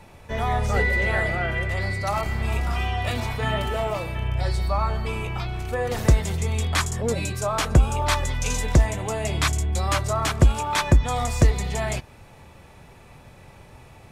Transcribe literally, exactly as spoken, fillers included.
Oh, damn, and it stopped me, and she fell in love, as she followed me, feeling in a dream, when you talk to me, ease the pain away, don't talk to me, no I'm sipping drink.